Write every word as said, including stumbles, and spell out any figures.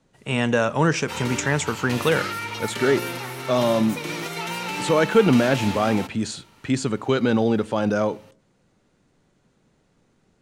and uh, ownership can be transferred free and clear. That's great. Um, so I couldn't imagine buying a piece piece of equipment only to find out